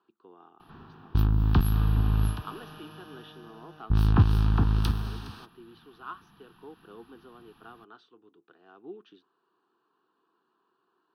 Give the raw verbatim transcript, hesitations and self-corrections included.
Amnesty International, táto legislatívy sú zástierkou pre obmedzovanie práva na slobodu prejavu, či